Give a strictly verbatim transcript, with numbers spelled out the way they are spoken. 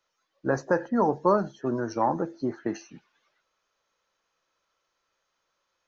La statue repose sur une jambe qui est fléchie.